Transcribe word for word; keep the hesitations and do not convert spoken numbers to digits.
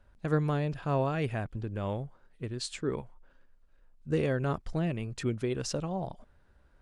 Never mind how I happen to know it is true. They are not planning to invade us at all.